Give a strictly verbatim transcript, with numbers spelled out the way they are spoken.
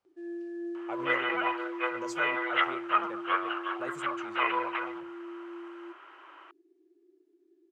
I've made it enough. And that's why I create content, right? Like, life is much easier without content.